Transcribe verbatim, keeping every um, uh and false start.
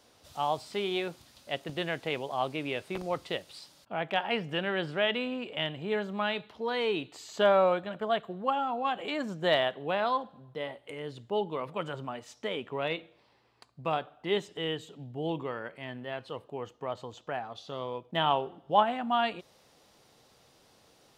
I'll see you at the dinner table. I'll give you a few more tips. All right, guys, dinner is ready, and here's my plate. So you're gonna be like, wow, what is that? Well, that is bulgur. Of course, that's my steak, right? But this is bulgur, and that's, of course, Brussels sprouts. So now, why am I